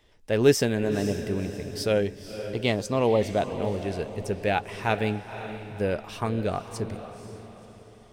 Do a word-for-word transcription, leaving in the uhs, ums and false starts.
They listen and then they never do anything. So again, it's not always about the knowledge, is it? It's about having the hunger to be